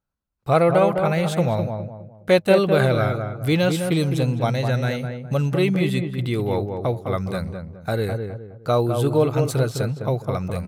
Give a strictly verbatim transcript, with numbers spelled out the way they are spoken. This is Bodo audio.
भारताव थानाय समाव, पेटेल बहलआ वीनास फिल्म्सजों बानायजानाय मोनब्रै मिउजिक वीडियोआव फाव खालामदों आरो गाव जुगल हंसराजजों फाव खालामदों।